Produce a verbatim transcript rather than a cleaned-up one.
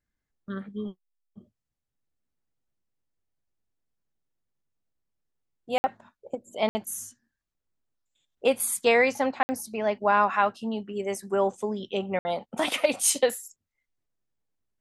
Mhm. Yep. It's and it's it's scary sometimes to be like, wow, how can you be this willfully ignorant? Like I just